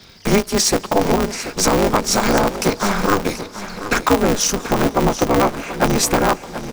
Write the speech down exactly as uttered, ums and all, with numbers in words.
pětiset korun zalovat zahrádky a hrody. Takové sucho nepamatovala ani stará